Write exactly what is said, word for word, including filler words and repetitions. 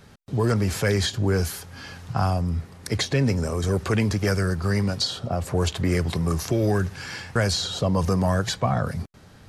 We're going to be faced with um, extending those or putting together agreements uh, for us to be able to move forward, as some of them are expiring.